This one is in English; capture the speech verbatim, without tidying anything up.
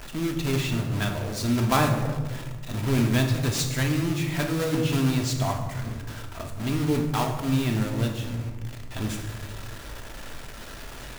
transmutation of metals in the Bible, and who invented a strange heterogeneous doctrine of mingled alchemy and religion, and